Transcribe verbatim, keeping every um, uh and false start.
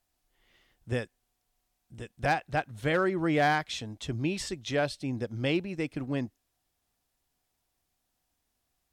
that that that, that very reaction to me suggesting that maybe they could win